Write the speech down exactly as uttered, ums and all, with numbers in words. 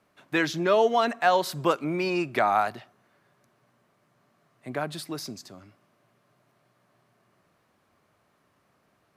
There's no one else but me, God. And God just listens to him.